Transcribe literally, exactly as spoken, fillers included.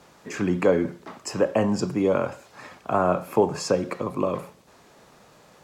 Literally go to the ends of the earth uh, for the sake of love.